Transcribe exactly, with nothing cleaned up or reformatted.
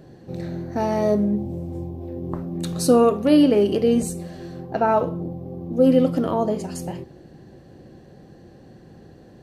Um, so really it is about really looking at all these aspects.